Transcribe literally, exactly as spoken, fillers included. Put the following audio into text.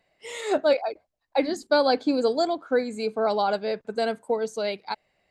Like, I I just felt like he was a little crazy for a lot of it, but then, of course, like, I